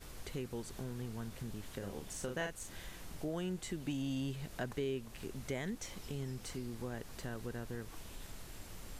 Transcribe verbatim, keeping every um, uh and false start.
tables only, one can be filled. So that's going to be a big dent into what uh, what other